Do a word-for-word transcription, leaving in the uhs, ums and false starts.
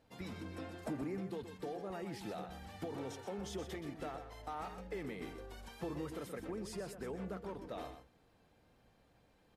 Cubriendo toda la isla por los once ochenta A M, por nuestras frecuencias de onda corta.